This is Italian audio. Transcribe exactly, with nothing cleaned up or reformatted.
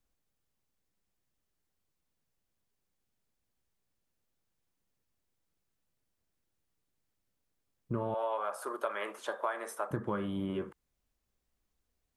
No, assolutamente, cioè qua in estate puoi